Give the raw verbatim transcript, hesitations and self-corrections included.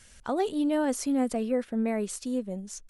I'll let you know as soon as I hear from Mary Stevens.